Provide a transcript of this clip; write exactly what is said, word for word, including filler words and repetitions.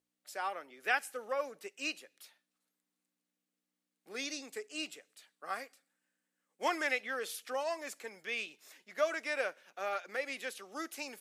out on you. That's the road to Egypt. Leading to Egypt, right? One minute you're as strong as can be. You go to get a uh, maybe just a routine